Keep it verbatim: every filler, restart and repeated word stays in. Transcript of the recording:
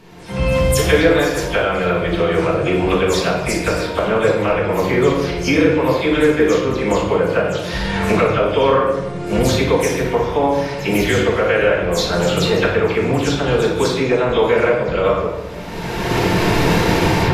Este viernes estarán en el Auditorio Madrid uno de los artistas españoles más reconocidos y reconocibles de los últimos cuarenta años. Un cantautor, un músico que se forjó, inició su carrera en los años ochenta, pero que muchos años después sigue dando guerra con trabajo.